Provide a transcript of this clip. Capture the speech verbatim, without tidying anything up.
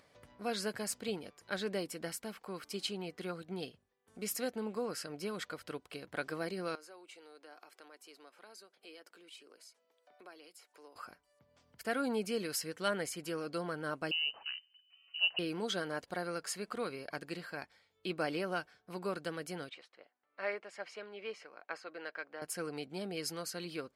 «Ваш заказ принят. Ожидайте доставку в течение трех дней». Бесцветным голосом девушка в трубке проговорила заученную до автоматизма фразу и отключилась. Болеть плохо. Вторую неделю Светлана сидела дома на больнице. И мужа она отправила к свекрови от греха и болела в гордом одиночестве. А это совсем не весело, особенно когда целыми днями из носа льет,